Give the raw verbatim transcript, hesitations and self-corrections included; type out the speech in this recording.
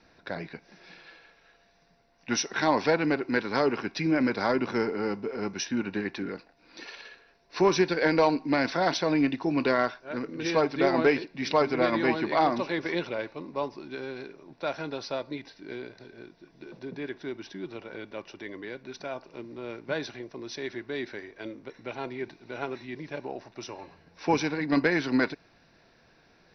kijken. Dus gaan we verder met, met het huidige team en met de huidige uh, bestuurder-directeur. Voorzitter, en dan mijn vraagstellingen die komen daar, ja, meneer, die sluiten daar jongen, een beetje, die sluiten daar een jongen, beetje op aan. Ik moet toch even ingrijpen, want uh, op de agenda staat niet uh, de, de directeur-bestuurder uh, dat soort dingen meer. Er staat een uh, wijziging van de C V B V en we gaan, hier, we gaan het hier niet hebben over personen. Voorzitter, ik ben bezig met